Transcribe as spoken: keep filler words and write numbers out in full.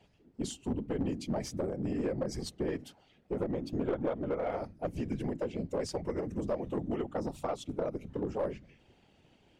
Isso tudo permite mais cidadania, mais respeito e, obviamente, melhorar, melhorar a vida de muita gente. Então, esse é um programa que nos dá muito orgulho, é o Casa Fácil, liderado aqui pelo Jorge.